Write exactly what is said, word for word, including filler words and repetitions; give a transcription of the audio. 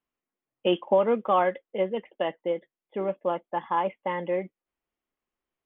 A quarter guard is expected to reflect the high standards